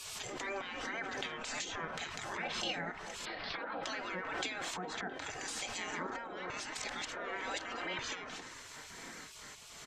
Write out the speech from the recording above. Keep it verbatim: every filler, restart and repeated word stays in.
and bring my vibrator to the shop right here. Probably what I would do before I start putting this thing together. No, I was going to turn it away from the